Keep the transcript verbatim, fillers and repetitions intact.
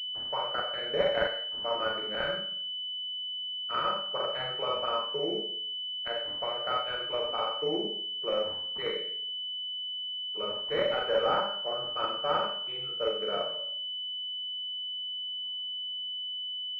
pangkat N D X sama dengan A per N plus satu X pangkat N plus satu plus C. Plus C adalah konstanta integral.